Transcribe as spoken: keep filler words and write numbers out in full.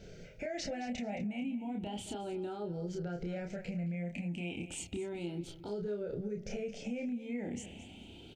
Harris went on to write many more best-selling novels about the African American gay experience, although it would take him years